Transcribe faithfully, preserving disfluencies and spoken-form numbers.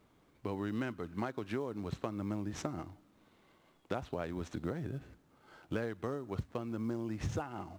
But remember, Michael Jordan was fundamentally sound. That's why he was the greatest. Larry Bird was fundamentally sound.